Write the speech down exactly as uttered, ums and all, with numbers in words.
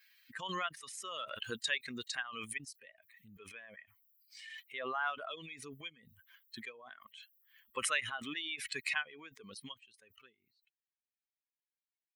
Conrad the Third had taken the town of Winsberg in Bavaria. He allowed only the women to go out, but they had leave to carry with them as much as they pleased.